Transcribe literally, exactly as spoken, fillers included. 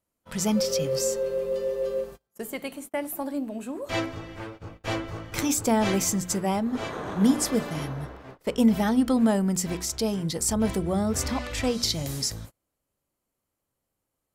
Representatives. Société Christelle, Sandrine, bonjour. Christelle listens to them, meets with them, for invaluable moments of exchange at some of the world's top trade shows